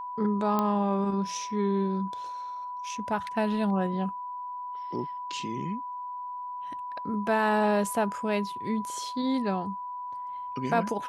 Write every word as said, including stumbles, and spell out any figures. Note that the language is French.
Ben, heu, je suis je suis partagée, on va dire. OK. Bah, ça pourrait être utile, OK, pas ouais. pour